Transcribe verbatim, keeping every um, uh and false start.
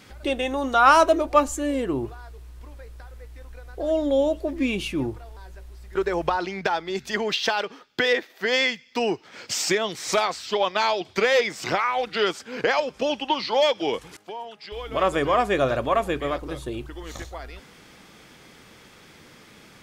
Entendendo nada, meu parceiro. Ô, louco, bicho. Conseguiu derrubar lindamente e ruxaram perfeito. Sensacional. Três rounds. É o ponto do jogo. Bora ver, bora ver, galera. Bora ver o que vai acontecer aí.